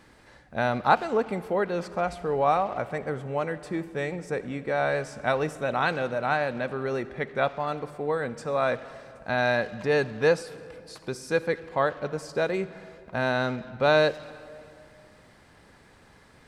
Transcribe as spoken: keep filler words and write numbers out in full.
Um, I've been looking forward to this class for a while. I think there's one or two things that you guys, at least that I know, that I had never really picked up on before until I uh, did this specific part of the study. Um, but